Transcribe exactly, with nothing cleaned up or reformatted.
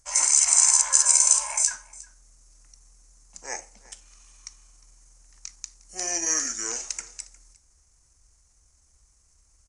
Oh, there you go.